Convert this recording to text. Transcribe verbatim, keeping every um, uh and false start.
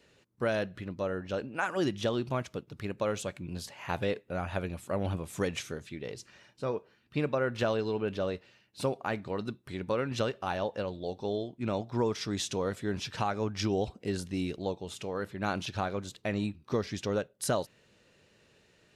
bread, peanut butter, jelly. Not really the jelly bunch, but the peanut butter, so I can just have it without having a. I won't have a fridge for a few days. So peanut butter, jelly, a little bit of jelly. So I go to the peanut butter and jelly aisle at a local, you know, grocery store. If you're in Chicago, Jewel is the local store. If you're not in Chicago, just any grocery store that sells.